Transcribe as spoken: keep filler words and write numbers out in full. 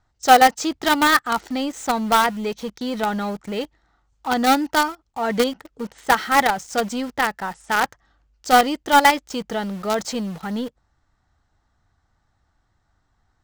चलचित्रमा आफ्नै संवाद लेखेकी रनौतले अनन्त, अडिग, उत्साह र सजीवताका साथ चरित्रलाई चित्रण गर्छिन् भनी